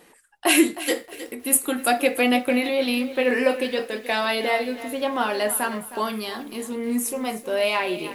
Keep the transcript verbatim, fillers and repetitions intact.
Ay, disculpa, qué pena con el violín, pero lo que yo tocaba era algo que se llamaba la zampoña. Es un instrumento de aire.